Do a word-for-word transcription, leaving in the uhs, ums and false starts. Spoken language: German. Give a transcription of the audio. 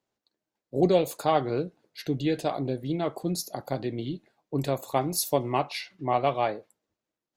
Rudolf Kagel studierte an der Wiener Kunstakademie unter Franz von Matsch Malerei.